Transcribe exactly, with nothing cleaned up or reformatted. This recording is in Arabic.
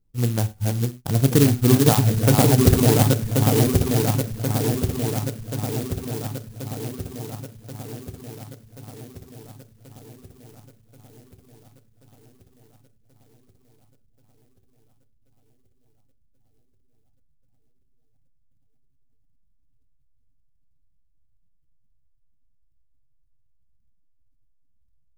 منها. انا فاكر الفلوس